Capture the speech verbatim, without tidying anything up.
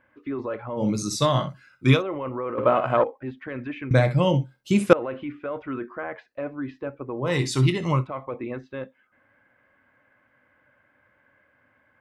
Feels Like Home is the song. The other one wrote about how his transition back home, he felt like he fell through the cracks every step of the way. So he didn't want to talk about the incident.